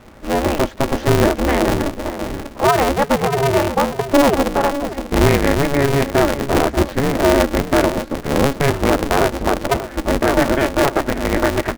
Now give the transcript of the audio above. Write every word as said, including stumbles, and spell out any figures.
Νομίζω κάπως συνδυασμένα. Ωραία, για πες ένα για λοιπόν, τι είναι αυτή την παράσταση. Είναι μια ενδιαφέροντη παράσταση, δεν ξέρω πώς το πω, δεν έχω την παράσταση.